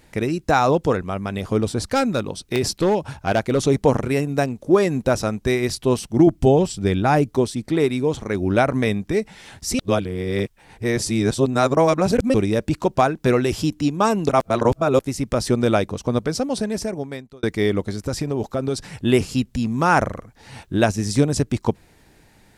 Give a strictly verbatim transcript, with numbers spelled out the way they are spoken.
acreditado por el mal manejo de los escándalos. Esto hará que los obispos rindan cuentas ante estos grupos de laicos y clérigos regularmente, sí, vale, eh, sí, de eso nada habla de autoridad episcopal, pero legitimando la participación de laicos. Cuando pensamos en ese argumento de que lo que se está haciendo buscando es legitimar las decisiones episcopales